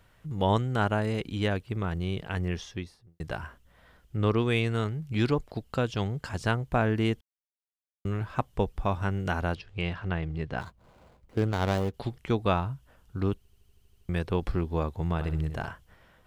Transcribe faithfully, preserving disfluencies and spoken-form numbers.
먼 나라의 이야기만이 아닐 수 있습니다. 노르웨이는 유럽 국가 중 가장 빨리 합법화한 나라 중에 하나입니다. 그 나라의 국교가 루트임에도 불구하고 말입니다.